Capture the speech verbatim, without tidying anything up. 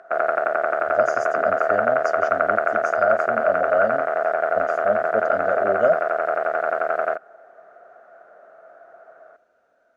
Was ist die Entfernung zwischen Ludwigshafen am Rhein und Frankfurt an der Oder?